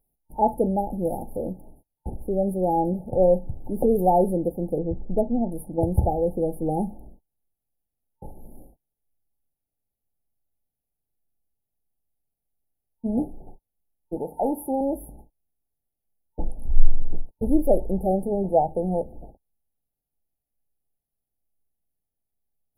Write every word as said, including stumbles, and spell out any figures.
often not hereafter. She runs around, or usually lies in different places. She doesn't have this one spot where she wants to lie. Hmm? It is Isis. He keeps like intentionally dropping her.